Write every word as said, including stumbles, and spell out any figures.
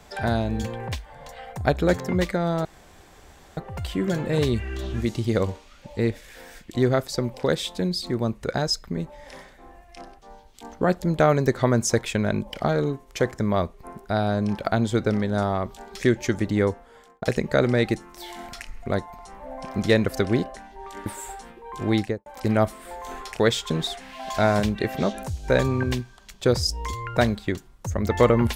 and I'd like to make a, a Q and A video. If you have some questions you want to ask me, write them down in the comment section and I'll check them out and answer them in a future video. I think I'll make it like in the end of the week if we get enough questions, and if not, then just thank you from the bottom